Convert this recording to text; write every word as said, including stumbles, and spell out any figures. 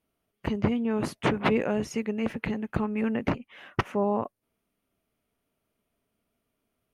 continues to be a significant community for